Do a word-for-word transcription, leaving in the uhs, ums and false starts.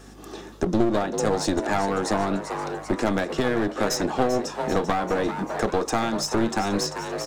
The blue light tells you the power is on. We come back here, we press and hold. It'll vibrate a couple of times, three times,